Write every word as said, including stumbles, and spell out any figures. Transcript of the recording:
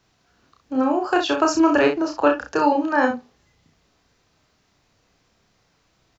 ну хочу посмотреть насколько ты умная